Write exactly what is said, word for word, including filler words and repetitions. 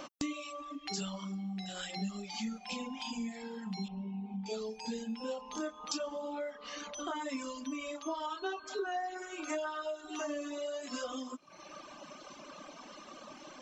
Ding dong, I know you can hear me. Open up the door, I only wanna play a little.